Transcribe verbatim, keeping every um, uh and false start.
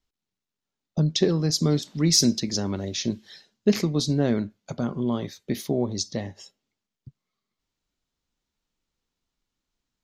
Until this most recent examination, little was known about life before his death.